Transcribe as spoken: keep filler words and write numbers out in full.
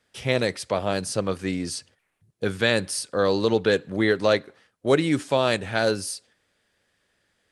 mechanics behind some of these events are a little bit weird. Like, what do you find has